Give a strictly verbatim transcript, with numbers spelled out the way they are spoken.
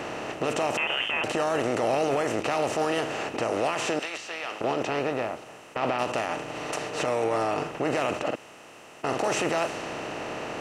Lift off the backyard, you can go all the way from California to Washington, D C on one tank of gas. How about that? So uh, we've got a, of course you got